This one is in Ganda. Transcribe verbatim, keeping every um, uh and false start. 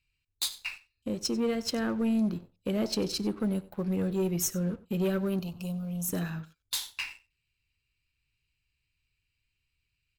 Ekibira kya Bwendi era kye kiriko n'ekkuumiro ly'ebisolo erya Bwendi Game Reserve.